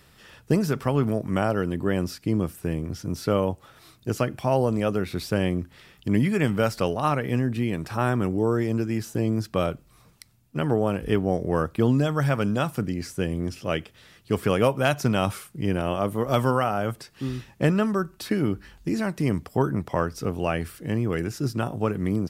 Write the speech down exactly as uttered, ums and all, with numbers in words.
things that probably won't matter in the grand scheme of things. And so it's like Paul and the others are saying, you know, you can invest a lot of energy and time and worry into these things, but number one, it won't work. You'll never have enough of these things. Like you'll feel like, oh, that's enough. You know, I've I've arrived. Mm. And number two, these aren't the important parts of life anyway. This is not what it means